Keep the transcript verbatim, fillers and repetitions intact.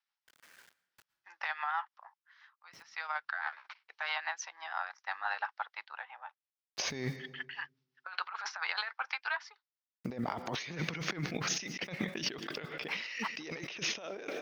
De más, pues. Hubiese sido bacán que te hayan enseñado el tema de las partituras igual. Sí. ¿Pero tu profe sabía leer partituras, sí? De más, porque era profe música, yo creo que tiene que saber.